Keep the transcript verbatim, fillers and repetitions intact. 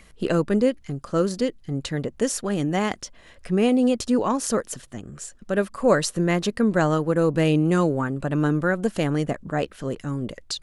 He opened it and closed it and turned it this way and that, commanding it to do all sorts of things. But of course the magic umbrella would obey no one but a member of the family that rightfully owned it.